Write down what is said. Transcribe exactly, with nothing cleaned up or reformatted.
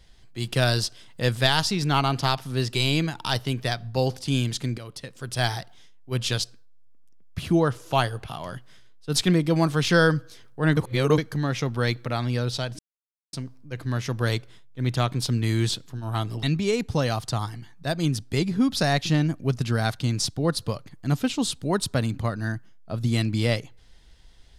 Because if Vasi's not on top of his game, I think that both teams can go tit for tat with just pure firepower. So it's going to be a good one for sure. We're going to go to a commercial break, but on the other side of some, the commercial break, going to be talking some news from around the N B A playoff time. That means big hoops action with the DraftKings Sportsbook, an official sports betting partner of the N B A.